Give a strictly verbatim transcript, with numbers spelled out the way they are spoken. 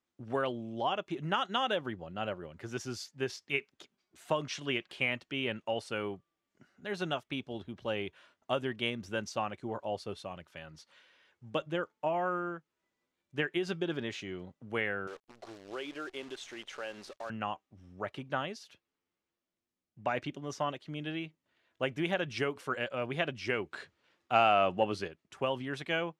where a lot of people, not not everyone, not everyone, because this is this it functionally it can't be, and also there's enough people who play other games than Sonic who are also Sonic fans. But there are there is a bit of an issue where greater industry trends are not recognized by people in the Sonic community. Like we had a joke for uh, we had a joke. Uh, what was it? twelve years ago,